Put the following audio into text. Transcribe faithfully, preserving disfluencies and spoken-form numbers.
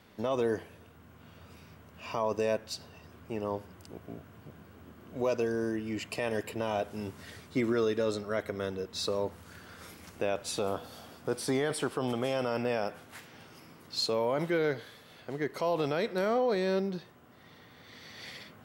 Another, how that, you know, whether you can or cannot, and he really doesn't recommend it. So that's uh, that's the answer from the man on that. So I'm gonna I'm gonna call tonight now, and